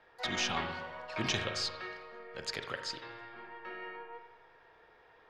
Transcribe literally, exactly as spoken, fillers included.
zuschauen. Ich wünsche euch was. Let's get crazy.